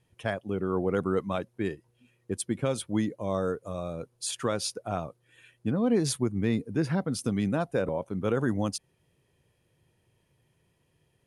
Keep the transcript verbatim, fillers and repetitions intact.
cat litter or whatever it might be. It's because we are uh, stressed out. You know what it is with me? This happens to me not that often, but every once